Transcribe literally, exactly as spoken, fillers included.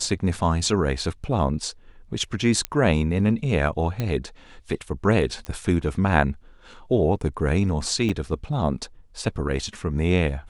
signifies a race of plants which produce grain in an ear or head, fit for bread, the food of man, or the grain or seed of the plant, separated from the ear.